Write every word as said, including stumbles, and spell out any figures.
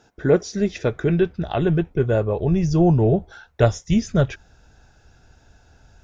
Plötzlich verkündeten alle Mitbewerber unisono, dass dies natürlich